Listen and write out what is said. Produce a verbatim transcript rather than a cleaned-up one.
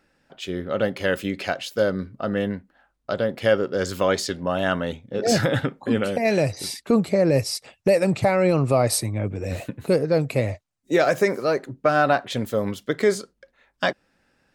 you. I don't care if you catch them. I mean, I don't care that there's Vice in Miami. It's yeah, you know, care less. Couldn't care less. Let them carry on vicing over there. I don't care. Yeah, I think like bad action films, because